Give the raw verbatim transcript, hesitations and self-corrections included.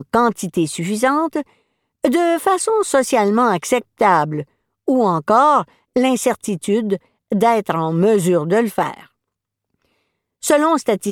quantité suffisante, de façon socialement acceptable, ou encore l'incertitude d'être en mesure de le faire. Selon Statistique